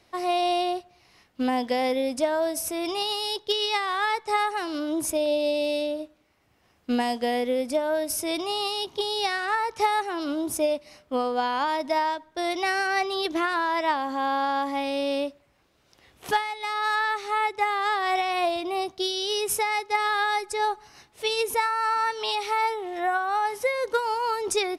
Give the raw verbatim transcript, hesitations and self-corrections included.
है, मगर जो उसने किया था हमसे, मगर जो उसने किया था हमसे वो वादा अपना निभा रहा है। फलाह दारैन की सदा जो फिज़ा में हर रोज़ गूंजती